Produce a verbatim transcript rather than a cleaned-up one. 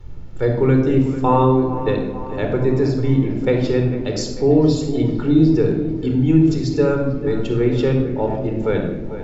Faculty found that hepatitis B infection exposed increased the immune system maturation of infants.